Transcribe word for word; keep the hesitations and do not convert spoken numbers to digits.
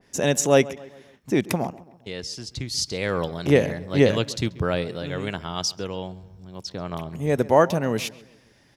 And it's like, dude, come on. Yeah, it's just too sterile in yeah, here. Like, yeah. It looks too bright. Like, are we in a hospital? Like, what's going on? Yeah, the bartender was